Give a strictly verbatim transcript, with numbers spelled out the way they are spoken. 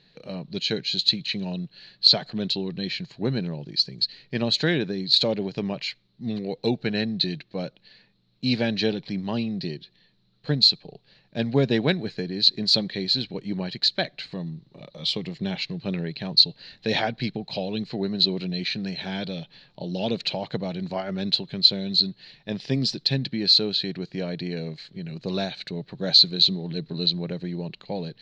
uh, the church's teaching on sacramental ordination for women and all these things. In Australia, they started with a much more open-ended but evangelically minded principle. And where they went with it is, in some cases, what you might expect from a sort of national plenary council. They had people calling for women's ordination. They had a, a lot of talk about environmental concerns and, and things that tend to be associated with the idea of, you know, the left or progressivism or liberalism, whatever you want to call it.